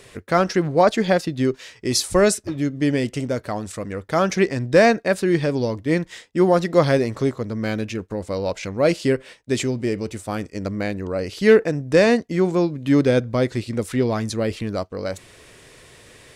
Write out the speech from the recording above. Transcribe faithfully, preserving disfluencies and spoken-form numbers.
your country, what you have to do is first you be making the account from your country, and then after you have logged in, you want to go ahead and click on the manage your profile option right here that you will be able to find in the menu right here, and then you will do that by clicking the three lines right here in the upper left.